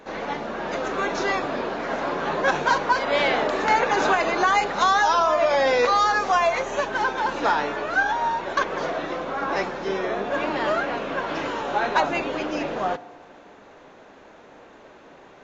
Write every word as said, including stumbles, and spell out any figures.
It's a good trip. It is. Sarah's wedding, like always. Always. Always. Like. Thank you. I think we need one.